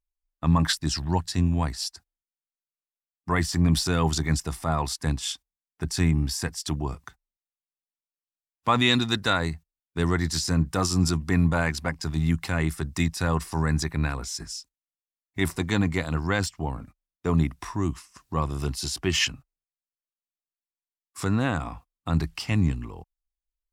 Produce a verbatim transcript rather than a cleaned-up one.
amongst this rotting waste. Bracing themselves against the foul stench, the team sets to work. By the end of the day, they're ready to send dozens of bin bags back to the U K for detailed forensic analysis. If they're going to get an arrest warrant, they'll need proof rather than suspicion. For now, under Kenyan law,